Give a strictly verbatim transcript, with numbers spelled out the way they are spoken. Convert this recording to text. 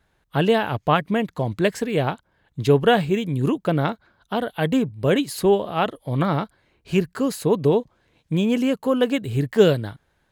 ᱟᱞᱮᱭᱟᱜ apartment complex ᱨᱮᱭᱟᱜ ᱡᱚᱵᱽᱨᱟ ᱦᱤᱨᱤᱡ ᱧᱩᱨᱩᱜ ᱠᱟᱱᱟ ᱟᱨ ᱟᱹᱰᱤ ᱵᱟᱹᱲᱤᱡ ᱥᱚ ᱟᱨ ᱚᱱᱟ ᱦᱤᱨᱠᱟᱹᱣ ᱥᱚ ᱫᱚ ᱧᱮᱧᱮᱞᱤᱭᱟᱹ ᱠᱚ ᱞᱟᱹᱜᱤᱫ ᱦᱤᱨᱠᱟᱹ ᱟᱱᱟᱜ ᱾